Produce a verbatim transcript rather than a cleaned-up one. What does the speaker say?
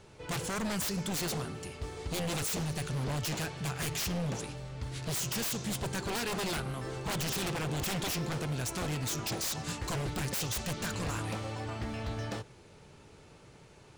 Performance entusiasmanti, innovazione tecnologica da action movie. Il successo più spettacolare dell'anno oggi celebra duecentocinquantamila storie di successo con un prezzo spettacolare.